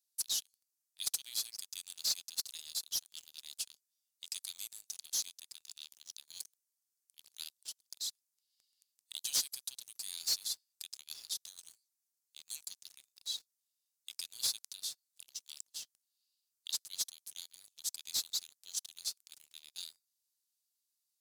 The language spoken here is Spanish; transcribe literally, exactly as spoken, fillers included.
Esto dice el que tiene las siete estrellas en su mano derecha y que camina entre los siete candelabros de oro, o dorados, dice. Y yo sé que todo lo que haces, que trabajas duro y nunca te rindes, y que no aceptas a los malos. Has puesto a prueba los que dicen ser apóstoles, pero en realidad